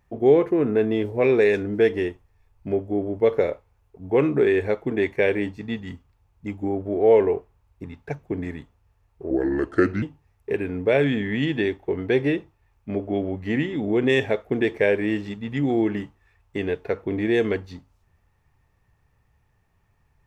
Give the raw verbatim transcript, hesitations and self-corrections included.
goto nani holla en mbege mo goobu baka gondo e hakkunde kareji ɗiɗi ɗi goobu olo iɗi takkondiri walla kadi eɗen mbawi wiide ko mbege mo goobu giri woni hakkunde kareji ɗiɗi woli ina takkondiri e majji